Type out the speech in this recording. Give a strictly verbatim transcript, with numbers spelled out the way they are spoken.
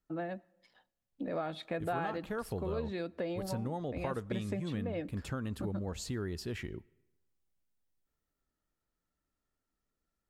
né? Eu acho que é da área de psicologia. Eu tenho what's a normal part of being human can turn into a more serious issue.